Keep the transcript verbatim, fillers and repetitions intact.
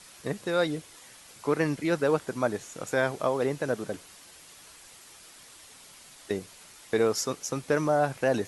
En este valle corren ríos de aguas termales, o sea, agua caliente natural. Sí. Pero son, son termas reales,